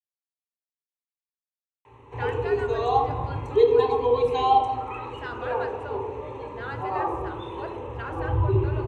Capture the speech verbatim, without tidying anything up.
सांबाळ मातसो ना जाल्यार सामकोच त्रासाक पडटलो.